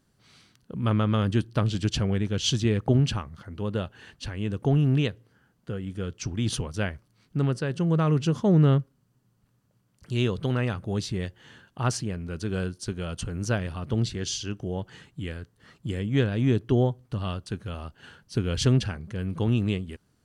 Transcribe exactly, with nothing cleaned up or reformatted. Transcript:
慢慢慢慢就当时就成为了一个世界工厂很多的产业的供应链的一个主力所在。那么在中国大陆之后呢，也有东南亚国协 A S E A N 的这个这个存在哈，东协十国也也越来越多的这个这个生产跟供应链也